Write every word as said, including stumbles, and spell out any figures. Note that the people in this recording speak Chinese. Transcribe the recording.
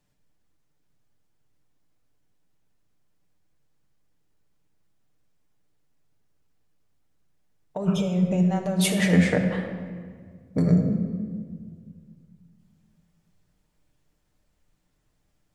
OK OK，那倒确实是，嗯。